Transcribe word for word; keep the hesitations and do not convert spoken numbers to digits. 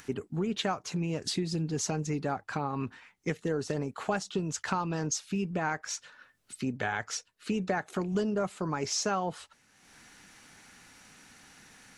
reach out to me at susan dasunzi dot com if there's any questions, comments, feedbacks, feedbacks, feedback for Linda, for myself.